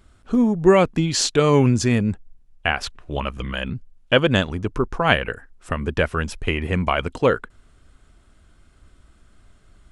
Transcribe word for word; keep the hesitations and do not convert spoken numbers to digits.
"Who brought these stones in?" asked one of the men, evidently the proprietor, from the deference paid him by the clerk.